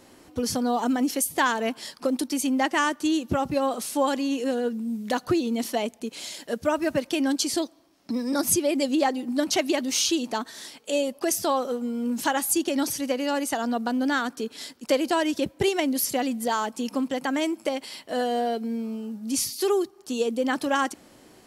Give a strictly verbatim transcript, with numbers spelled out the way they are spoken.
sono a manifestare con tutti i sindacati proprio fuori eh, da qui in effetti, eh, proprio perché non ci sono non si vede via, non c'è via d'uscita, e questo um, farà sì che i nostri territori saranno abbandonati, i territori che prima industrializzati, completamente uh, distrutti e denaturati.